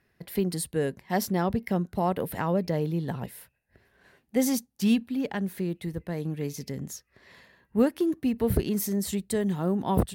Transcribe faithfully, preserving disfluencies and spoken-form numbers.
at Ventersburg has now become part of our daily life. This is deeply unfair to the paying residents. Working people, for instance, return home after